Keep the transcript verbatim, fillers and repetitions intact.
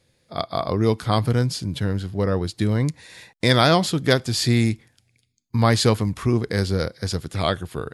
a, a real confidence in terms of what I was doing. And I also got to see myself improve as a as a photographer.